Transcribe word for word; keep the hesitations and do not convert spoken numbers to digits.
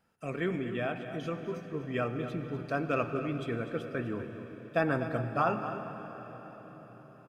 El riu Millars és el curs fluvial més important de la província de Castelló, tant en cabal